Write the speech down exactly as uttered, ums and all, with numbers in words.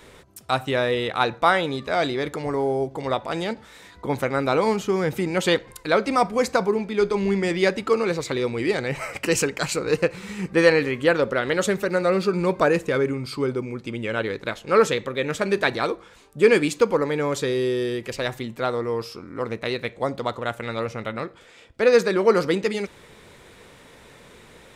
hacia eh, Alpine y tal, y ver cómo lo, cómo lo apañan con Fernando Alonso, en fin, no sé. La última apuesta por un piloto muy mediático no les ha salido muy bien, ¿eh? Que es el caso de, de Daniel Ricciardo, pero al menos en Fernando Alonso no parece haber un sueldo multimillonario detrás. No lo sé, porque no se han detallado. Yo no he visto, por lo menos, eh, que se haya filtrado los, los detalles de cuánto va a cobrar Fernando Alonso en Renault, pero desde luego los veinte millones...